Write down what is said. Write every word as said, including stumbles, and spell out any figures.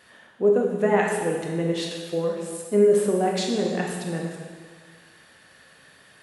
with a vastly diminished force in the selection and estimate